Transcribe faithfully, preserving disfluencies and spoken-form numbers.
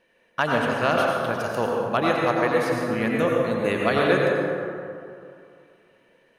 Años atrás rechazó varios papeles incluyendo el de Violet